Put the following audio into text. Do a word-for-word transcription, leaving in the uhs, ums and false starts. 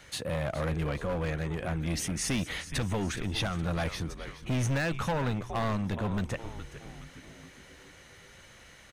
uh, or anyway Galway and, and U C C to vote in Shannon elections. He's now calling on the government to